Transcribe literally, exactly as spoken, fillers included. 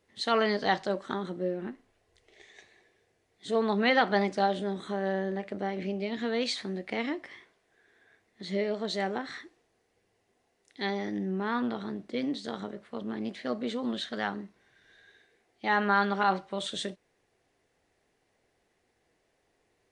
zal in het echt ook gaan gebeuren. Zondagmiddag ben ik trouwens nog uh, lekker bij een vriendin geweest van de kerk. Dat is heel gezellig. En maandag en dinsdag heb ik volgens mij niet veel bijzonders gedaan. Ja, maandagavond postgestuurd.